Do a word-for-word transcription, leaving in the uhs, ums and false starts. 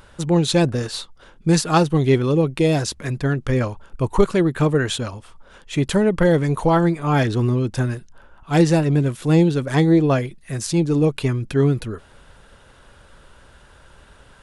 Osborne said this. Miss Osborne gave a little gasp and turned pale, but quickly recovered herself. She turned a pair of inquiring eyes on the lieutenant, eyes that emitted flames of angry light and seemed to look him through and through.